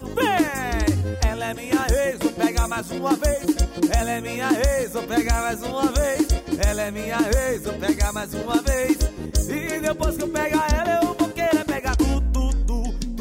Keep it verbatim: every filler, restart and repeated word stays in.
Vem! Ela é minha ex, vou pegar mais uma vez. Ela é minha ex, vou pegar mais uma vez. Ela é minha ex, vou pegar mais uma vez. E depois que eu pegar ela, eu vou querer pegar tudo, tudo.